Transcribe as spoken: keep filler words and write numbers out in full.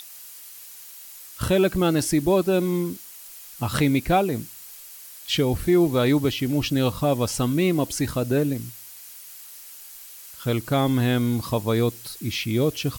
חלק מהנסיבות הם הכימיקלים שהופיעו והיו בשימוש נרחב, הסמים הפסיכדליים. חלקם הם חוויות אישיות שחוויות.